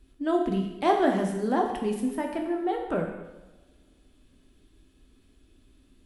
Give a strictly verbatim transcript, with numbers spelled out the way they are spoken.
Nobody ever has loved me since I can remember.